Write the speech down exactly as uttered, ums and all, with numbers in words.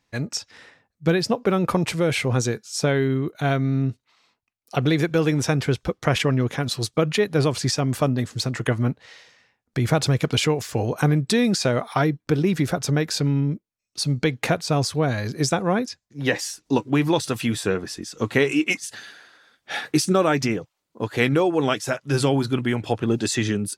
but it's not been uncontroversial, has it? So um, I believe that building the centre has put pressure on your council's budget. There's obviously some funding from central government, but you've had to make up the shortfall. And in doing so, I believe you've had to make some some big cuts elsewhere. Is that right? Yes. Look, we've lost a few services, okay? It's it's not ideal, okay? No one likes that. There's always going to be unpopular decisions.